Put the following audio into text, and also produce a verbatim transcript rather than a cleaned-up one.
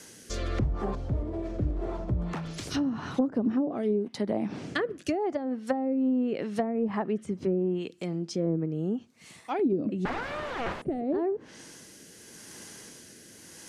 Welcome. How are you today? I'm good. I'm very, very happy to be in Germany. Are you? Yeah. Okay. Um,